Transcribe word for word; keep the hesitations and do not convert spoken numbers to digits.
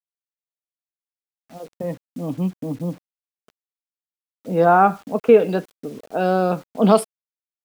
Okay. Mhm, mhm. Ja, okay und jetzt äh, und hast